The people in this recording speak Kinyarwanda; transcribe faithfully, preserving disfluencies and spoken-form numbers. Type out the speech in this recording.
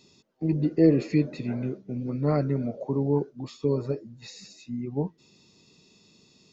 Eid el-Fitr ni umunsi mukuru wo gusoza igisibo.